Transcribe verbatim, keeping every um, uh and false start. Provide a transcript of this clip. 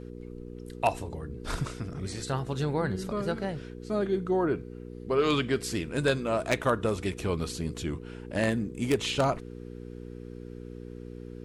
Awful Gordon. He's just an awful Jim Gordon. It's, it's okay. It's not a good Gordon. But it was a good scene. And then uh, Eckhart does get killed in this scene, too. And he gets shot